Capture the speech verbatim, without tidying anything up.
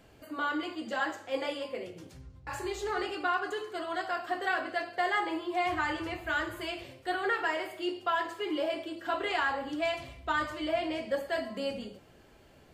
इस मामले की जांच एन आई ए करेगी। वैक्सीनेशन होने के बावजूद कोरोना का खतरा अभी तक टला नहीं है। हाल ही में फ्रांस से कोरोना वायरस की पांचवी लहर की खबरें आ रही है। पांचवी लहर ने दस्तक दे दी।